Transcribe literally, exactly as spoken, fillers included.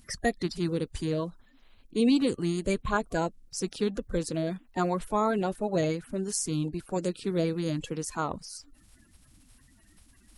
expected he would appeal. Immediately they packed up, secured the prisoner, and were far enough away from the scene before the curé re-entered his house.